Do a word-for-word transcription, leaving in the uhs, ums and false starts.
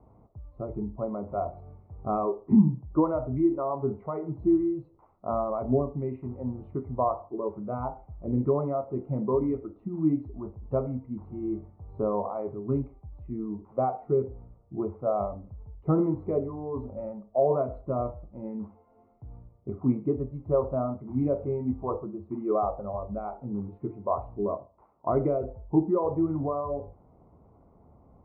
so I can play my best. Uh, going out to Vietnam for the Triton Series. Uh, I have more information in the description box below for that. And then going out to Cambodia for two weeks with W P T. So I have a link to that trip with um, tournament schedules and all that stuff. And if we get the details down for the meetup game before I put this video out, then I'll have that in the description box below. All right, guys, hope you're all doing well.